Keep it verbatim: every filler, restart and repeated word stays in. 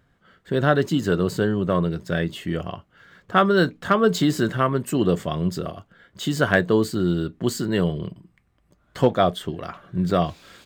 所以他的记者都深入到那个灾区啊，他们的他们其实他们住的房子啊，其实还都是不是那种偷嘎厝啦，你知道，